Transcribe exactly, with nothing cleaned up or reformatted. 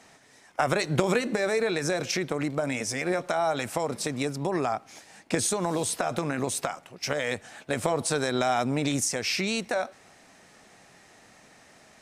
Avre- dovrebbe avere l'esercito libanese, in realtà le forze di Hezbollah che sono lo Stato nello Stato, cioè le forze della milizia sciita